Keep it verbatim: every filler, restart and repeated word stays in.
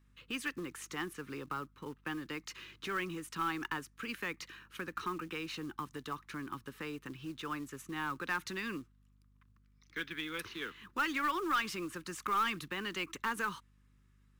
He's written extensively about Pope Benedict during his time as prefect for the Congregation of the Doctrine of the Faith, and he joins us now. Good afternoon. Good to be with you. Well, your own writings have described Benedict as a